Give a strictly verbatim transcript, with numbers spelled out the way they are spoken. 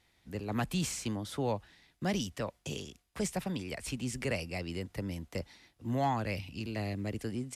dell'amatissimo suo marito, e questa famiglia si disgrega evidentemente. Muore il marito di